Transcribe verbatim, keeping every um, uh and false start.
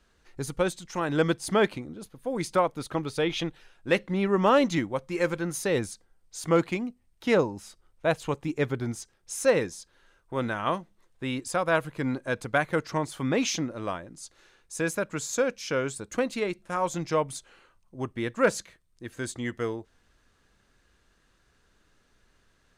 is supposed to try and limit smoking. And just before we start this conversation, let me remind you what the evidence says. Smoking kills. That's what the evidence says. Well, now, the South African uh, Tobacco Transformation Alliance says that research shows that twenty-eight thousand jobs would be at risk if this new bill